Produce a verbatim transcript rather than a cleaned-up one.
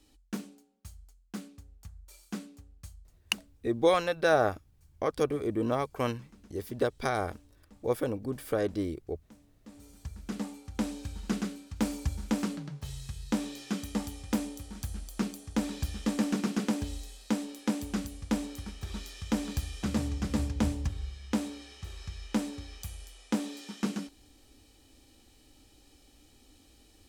Ebɔ ne da a ɔtɔ do eduonu akron yɛ fida pa a wɔfrɛ no Good Friday.